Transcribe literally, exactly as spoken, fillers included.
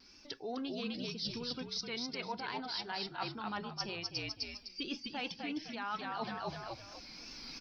ohne jegliche Stuhlrückstände oder einer Schleimabnormalität. Sie ist seit fünf Jahren auf, auf, auf